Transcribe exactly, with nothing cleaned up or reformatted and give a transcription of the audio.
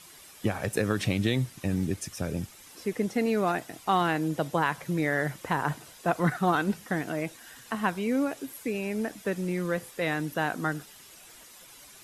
yeah, it's ever changing and it's exciting. To continue on, on the Black Mirror path that we're on currently, have you seen the new wristbands that Mark